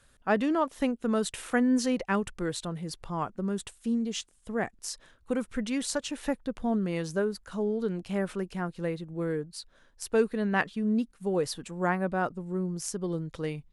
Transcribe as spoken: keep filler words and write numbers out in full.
I do not think the most frenzied outburst on his part, the most fiendish threats, could have produced such effect upon me as those cold and carefully calculated words, spoken in that unique voice which rang about the room sibilantly,